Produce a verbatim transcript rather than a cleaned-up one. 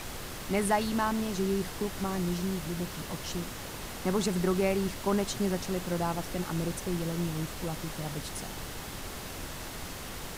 Nezajímá mě, že jejich kluk má něžný hluboký oči, nebo že v drogériích konečně začali prodávat ten americký jelení v kulatý krabičce.